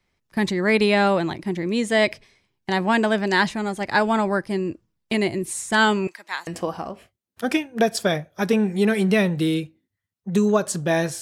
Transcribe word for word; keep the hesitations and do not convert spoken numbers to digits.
country radio and like country music. And I wanted to live in Nashville, and I was like, I want to work in, in it in some capacity. Mental health. Okay, that's fair. I think, you know, in the end, they do what's best